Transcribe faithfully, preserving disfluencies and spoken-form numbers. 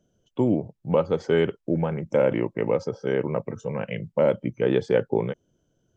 Tú vas a ser humanitario, que vas a ser una persona empática, ya sea con